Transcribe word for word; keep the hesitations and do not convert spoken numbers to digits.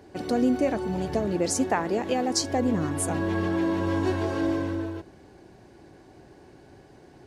all'intera comunità universitaria e alla cittadinanza.